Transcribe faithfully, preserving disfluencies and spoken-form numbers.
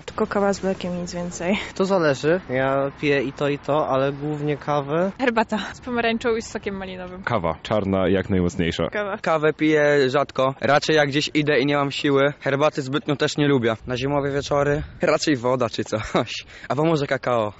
Tylko kawa z mlekiem, nic więcej. To zależy. Ja piję i to, i to, ale głównie kawę. Herbata z pomarańczą i z sokiem malinowym. Kawa. Czarna, jak najmocniejsza. Kawa. Kawę piję rzadko. Raczej jak gdzieś idę i nie mam siły. Herbaty zbytnio też nie lubię. Na zimowe wieczory raczej woda czy coś. Albo może kakao.